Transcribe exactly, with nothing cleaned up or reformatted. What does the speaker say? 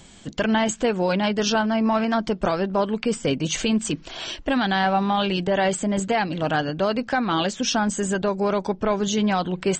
četrnaeste vojna i državna imovina te provedba odluke Sejdić-Finci. Prema najavama lidera es en es de a Milorada Dodika, male su šanse za dogovor oko provođenja odluke